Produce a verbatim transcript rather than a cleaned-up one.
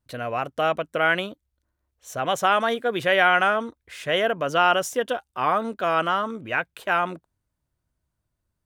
केचन वार्तापत्राणि समसामयिकविषयाणां, शेयर् बज़ारस्य च आङ्कानां व्याख्यां कुर्वन्ति।